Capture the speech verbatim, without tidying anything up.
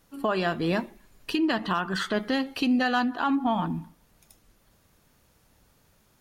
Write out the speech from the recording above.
Feuerwehr, Kindertagesstätte Kinderland am Horn.